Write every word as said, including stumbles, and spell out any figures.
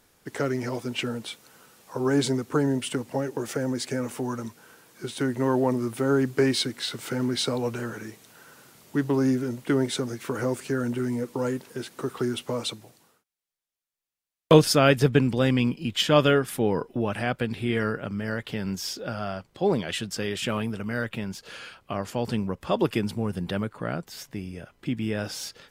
the cutting health insurance or raising the premiums to a point where families can't afford them is to ignore one of the very basics of family solidarity. We believe in doing something for health care and doing it right as quickly as possible. Both sides have been blaming each other for what happened here. Americans, uh, polling, I should say, is showing that Americans are faulting Republicans more than Democrats. The uh, P B S